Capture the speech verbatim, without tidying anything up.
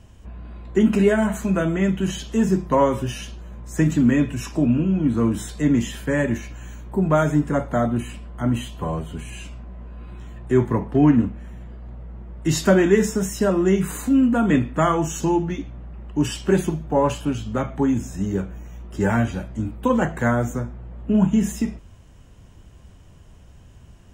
Em criar fundamentos exitosos, sentimentos comuns aos hemisférios com base em tratados amistosos. Eu proponho, estabeleça-se a lei fundamental sob os pressupostos da poesia, que haja em toda casa um recital